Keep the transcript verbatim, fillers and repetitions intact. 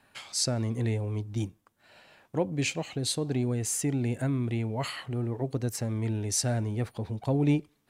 إحسان إلى يوم الدين. رب اشرح لي صدري ويسر لي أمري واحلل عقدة من لساني يفقه قولي.